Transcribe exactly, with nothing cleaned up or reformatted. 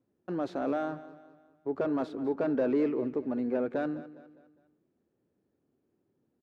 masalah bukan mas, bukan dalil untuk meninggalkan